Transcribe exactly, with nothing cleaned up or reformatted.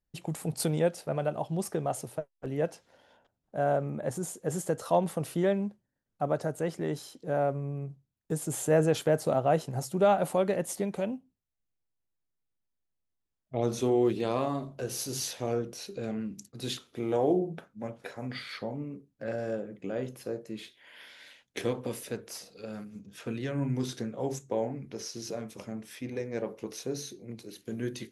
nicht gut funktioniert, weil man dann auch Muskelmasse verliert. Ähm, es ist es ist der Traum von vielen, aber tatsächlich, ähm, ist es sehr, sehr schwer zu erreichen. Hast du da Erfolge erzielen können? Also ja, es ist halt, ähm, also ich glaube, man kann schon äh, gleichzeitig Körperfett ähm, verlieren und Muskeln aufbauen. Das ist einfach ein viel längerer Prozess und es benötigt